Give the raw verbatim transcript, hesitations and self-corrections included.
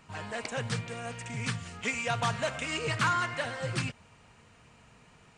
أنا تدتكي هي بالكي عادي